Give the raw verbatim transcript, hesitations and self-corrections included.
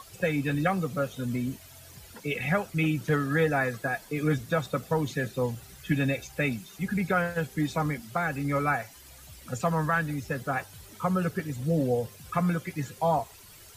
stage and the younger version of me, it helped me to realize that it was just a process of to the next stage. You could be going through something bad in your life, and someone randomly says, like, come and look at this wall, or come and look at this art.